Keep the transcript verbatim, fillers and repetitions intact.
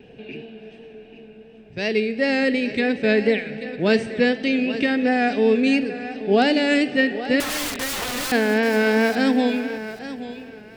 فلذلك فادع واستقم كما أمر ولا تتبع أهواءهم